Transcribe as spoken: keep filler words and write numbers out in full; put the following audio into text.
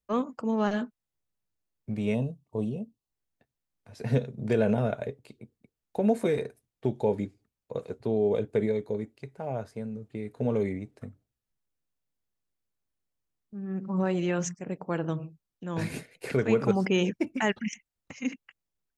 ¿No? ¿Cómo va? Bien, oye, de la nada, eh, ¿qué- ¿cómo fue tu COVID, o, eh, tu, el periodo de COVID? ¿Qué estabas haciendo? ¿Qué, cómo lo viviste? Mm, ay, Dios, qué recuerdo. No, ¿Qué fue como recuerdos? que al,